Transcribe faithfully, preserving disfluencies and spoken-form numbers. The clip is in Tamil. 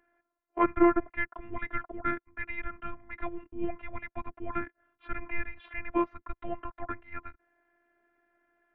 அன்றாடம் கேட்கும் ஒலிகள் கூட திடீரென்று மிகவும் ஓங்கி ஒலிப்பது போல சிருங்கேரி ஸ்ரீனிவாசுக்கு தோன்றத் தொடங்கியது.